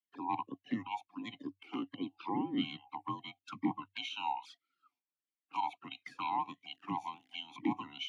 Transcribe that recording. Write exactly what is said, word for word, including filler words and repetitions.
Period appeared as political capital drawing devoted to other issues. It was pretty clear that the president used other issues